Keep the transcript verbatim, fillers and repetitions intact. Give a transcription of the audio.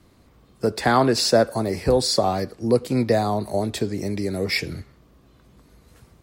The town is set on a hillside looking down onto the Indian Ocean.